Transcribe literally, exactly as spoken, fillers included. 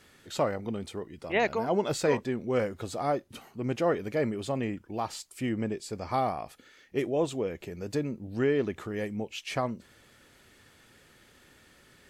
Sorry, I'm going to interrupt you, Dan. Yeah, go on. I want to say go it didn't work because I, the majority of the game, it was only last few minutes of the half. It was working. They didn't really create much chance.